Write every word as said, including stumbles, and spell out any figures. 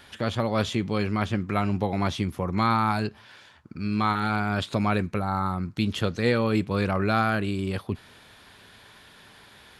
buscas algo así, pues más en plan un poco más informal, más tomar en plan pinchoteo y poder hablar y escuchar